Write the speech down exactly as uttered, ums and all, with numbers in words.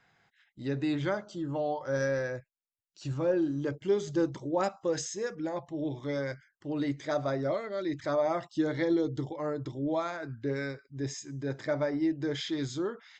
Il y a des gens qui vont euh, qui veulent le plus de droits possible hein, pour, euh, pour les travailleurs, hein, les travailleurs qui auraient le dro- un droit de, de, de travailler de chez eux.